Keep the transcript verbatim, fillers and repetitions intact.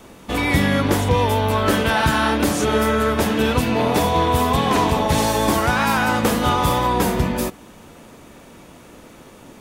Here before, and I deserve a little more. I'm alone.